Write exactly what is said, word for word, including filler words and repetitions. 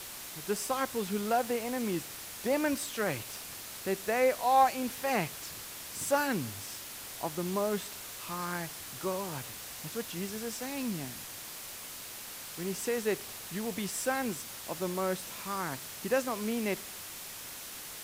The disciples who love their enemies demonstrate that they are in fact sons of the Most High God. That's what Jesus is saying here. When he says that you will be sons of the Most High, he does not mean that